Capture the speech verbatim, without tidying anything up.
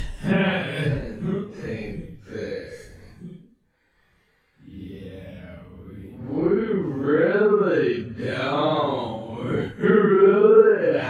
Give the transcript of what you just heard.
Yeah, we, we really don't. Really?